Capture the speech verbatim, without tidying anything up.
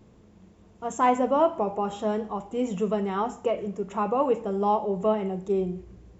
a sizeable proportion of these juveniles get into trouble with the law over and again